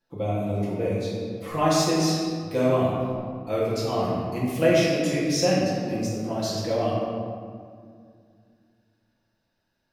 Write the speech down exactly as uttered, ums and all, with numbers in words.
about a little bit. Prices go up over time. Inflation at two percent means the prices go up.